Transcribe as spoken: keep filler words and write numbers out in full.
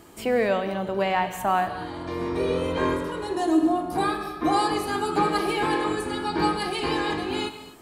Serial, you know, the way I saw it.